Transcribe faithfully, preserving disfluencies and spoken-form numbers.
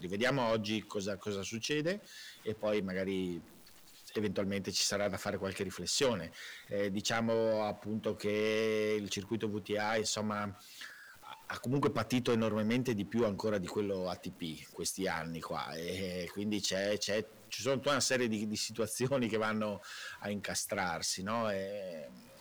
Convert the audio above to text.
Rivediamo oggi cosa, cosa succede e poi magari eventualmente ci sarà da fare qualche riflessione. Eh, diciamo appunto che il circuito V T A insomma ha comunque patito enormemente di più ancora di quello A T P questi anni qua, e quindi c'è, c'è, ci sono tutta una serie di, di situazioni che vanno a incastrarsi, no? E